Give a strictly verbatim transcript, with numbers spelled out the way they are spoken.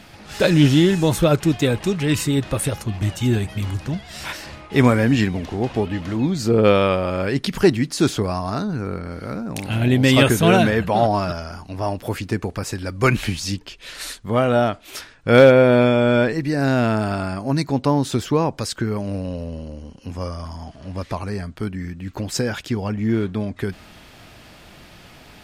Salut Gilles, bonsoir à toutes et à toutes. J'ai essayé de pas faire trop de bêtises avec mes boutons. Et moi-même, Gilles Boncourt, pour du blues. Euh, équipe réduite ce soir. Hein. Euh, on, ah, les on meilleurs sont deux, là. Mais bon, euh, on va en profiter pour passer de la bonne musique. Voilà. Euh, eh bien, on est content ce soir parce que on, on va, on va parler un peu du, du concert qui aura lieu donc